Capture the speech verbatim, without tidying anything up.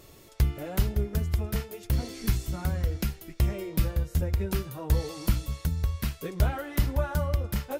And the restful English countryside became their second home. They married well and